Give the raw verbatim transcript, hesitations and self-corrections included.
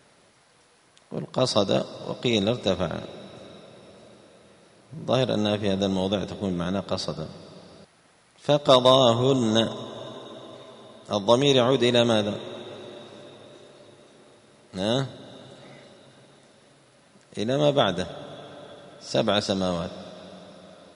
والقصد وقيل ارتفع. الظاهر أنها في هذا الموضع تكون معنى قصدا. فقضاهن، الضمير يعود إلى ماذا؟ ها؟ إلى ما بعده، سبع سماوات.